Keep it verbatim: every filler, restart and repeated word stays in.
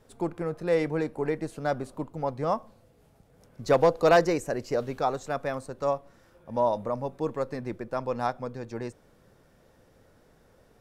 Biscuit किणुथिले एइभଳି बीस सुना biscuit को मध्य जबत करा जाई सारी। अधिक आलोचना पे हम सहित ब्रह्मपुर प्रतिनिधि पीताम्बर नाहक जोड़ी।